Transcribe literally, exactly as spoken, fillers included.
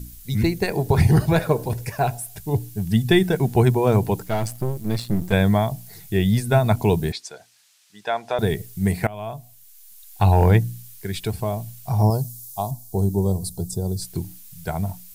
Vítejte u pohybového podcastu. Vítejte u pohybového podcastu. Dnešní téma je jízda na koloběžce. Vítám tady Michala. Ahoj. Krištofa. Ahoj. A pohybového specialistu Dana.